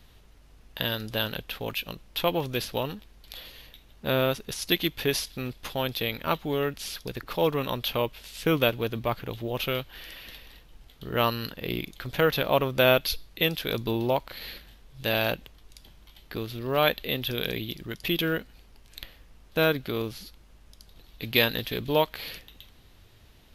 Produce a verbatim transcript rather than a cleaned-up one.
and then a torch on top of this one. Uh, a sticky piston pointing upwards with a cauldron on top. Fill that with a bucket of water. Run a comparator out of that into a block that goes right into a repeater. That goes again into a block.